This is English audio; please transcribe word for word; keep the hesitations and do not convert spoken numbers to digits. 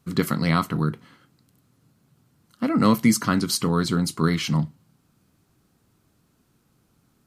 differently afterward. I don't know if these kinds of stories are inspirational.